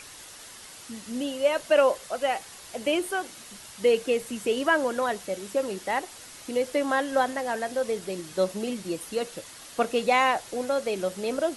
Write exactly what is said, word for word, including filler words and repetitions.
Ni idea, pero, o sea, de eso, de que si se iban o no al servicio militar, si no estoy mal, lo andan hablando desde el dos mil dieciocho, porque ya uno de los miembros